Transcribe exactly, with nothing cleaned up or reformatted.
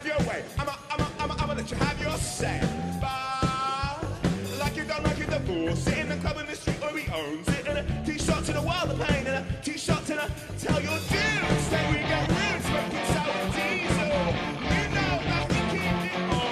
your way. I'ma, I'ma, I'ma, I'ma let you have your say. Bah, like you don't like you divorce. Sit in the club in the street where we owns it. And a t-shirt to the world of pain. And a t-shirt to the tell your dudes. Say we get roots, make it sour diesel. You know that we keep it on.